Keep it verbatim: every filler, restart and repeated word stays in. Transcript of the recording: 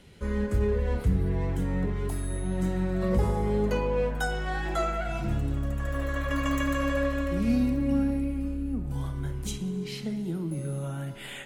因为我们情深有缘，